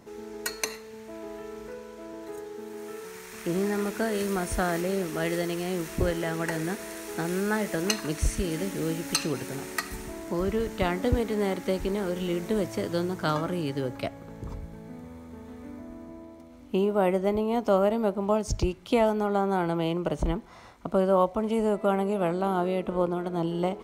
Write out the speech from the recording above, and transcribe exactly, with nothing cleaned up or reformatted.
ഇനി നമുക്ക് ഈ മസാലയും വഴുതനങ്ങയും ഉപ്പും എല്ലാം കൂടെ ഒന്ന് നന്നായിട്ടൊന്ന് മിക്സ് ചെയ്ത് യോജിപ്പിച്ച് കൊടുക്കണം. ഒരു രണ്ട് മിനിറ്റ് നേരത്തേക്കിന് ഒരു ലിഡ് വെച്ച് ഇതൊന്ന് കവർ ചെയ്ത് വെക്കാം. ഈ വഴുതനങ്ങ തോരൻ വെക്കുമ്പോൾ സ്റ്റിക്കി ആകുന്നുള്ളതാണ് മെയിൻ പ്രശ്നം. അപ്പോൾ ഇത് ഓപ്പൺ ചെയ്ത് വെക്കുകയാണെങ്കിൽ വെള്ളം ആവിയായിട്ട് പോകുന്നതുകൊണ്ട് നല്ല